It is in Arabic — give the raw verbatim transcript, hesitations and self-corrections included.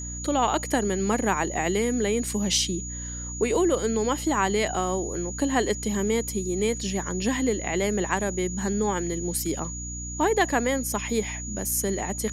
طلعوا أكتر من مرة على الإعلام لينفوا هالشي ويقولوا إنه ما في علاقة وإنه كل هالاتهامات هي ناتجة عن جهل الإعلام العربي بهالنوع من الموسيقى. وهيدا كمان صحيح، بس الاعتقاد